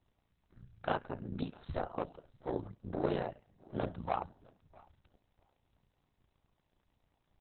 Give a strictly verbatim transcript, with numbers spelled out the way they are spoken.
как отбиться от полк боя на два.